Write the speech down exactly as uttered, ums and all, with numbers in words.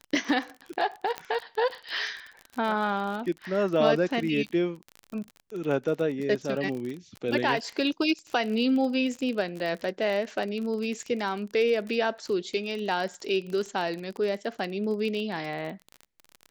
हाँ, कितना बहुत ज्यादा फनी। क्रिएटिव रहता था ये सच सारा में। मूवीज पहले बट के। आजकल कोई फनी मूवीज नहीं बन रहा है, पता है? फनी मूवीज के नाम पे अभी आप सोचेंगे लास्ट एक दो साल में कोई ऐसा फनी मूवी नहीं आया है।